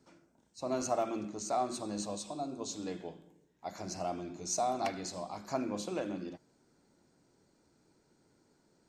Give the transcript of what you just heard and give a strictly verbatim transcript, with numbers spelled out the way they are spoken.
선한 사람은 그 쌓은 선에서 선한 것을 내고 악한 사람은 그 쌓은 악에서 악한 것을 내느니라.